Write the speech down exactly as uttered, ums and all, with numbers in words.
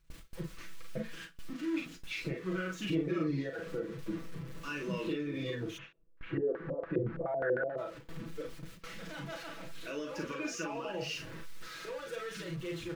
Kendini yerim. I love Kendini yerim. You're fucking fired up. I love Tavote so much. No one's ever said get your